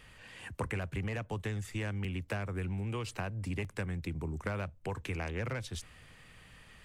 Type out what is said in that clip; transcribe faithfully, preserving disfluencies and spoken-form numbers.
porque la primera potencia militar del mundo está directamente involucrada, porque la guerra se está